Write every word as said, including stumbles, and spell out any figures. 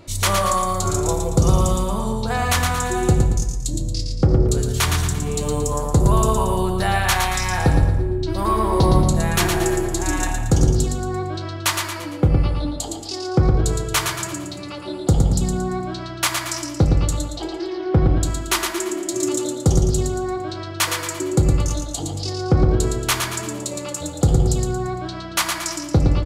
Don't go back, but trust me, you gon' hold that, hold that.